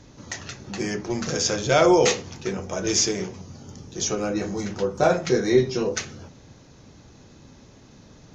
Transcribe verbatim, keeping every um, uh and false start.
de Punta de Sayago, que nos parece que son áreas muy importantes. De hecho,